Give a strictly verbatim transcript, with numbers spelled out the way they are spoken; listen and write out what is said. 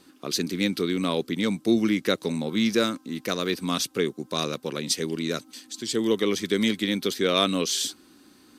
al sentimiento de una opinión pública conmovida y cada vez más preocupada por la inseguridad. Estoy seguro que los siete mil quinientos ciudadanos